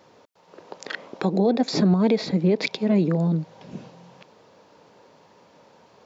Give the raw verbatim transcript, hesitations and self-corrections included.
погода в самаре советский район